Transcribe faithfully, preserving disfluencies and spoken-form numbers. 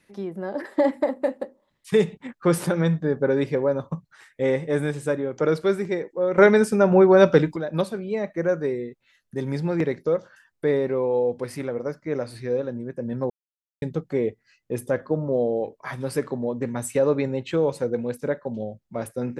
X, ¿no? Sí, justamente, pero dije, bueno, eh, es necesario. Pero después dije, "Oh, realmente es una muy buena película". No sabía que era de, del mismo director, pero pues sí, la verdad es que La Sociedad de la Nieve también me gusta. Siento que está como, ay, no sé, como demasiado bien hecho, o sea, demuestra como bastante